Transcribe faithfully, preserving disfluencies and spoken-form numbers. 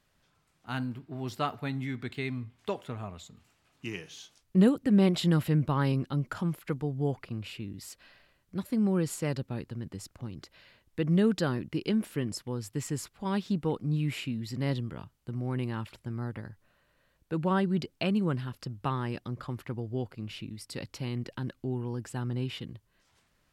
And was that when you became Doctor Harrison? Yes. Note the mention of him buying uncomfortable walking shoes. Nothing more is said about them at this point, but no doubt the inference was this is why he bought new shoes in Edinburgh the morning after the murder. But why would anyone have to buy uncomfortable walking shoes to attend an oral examination?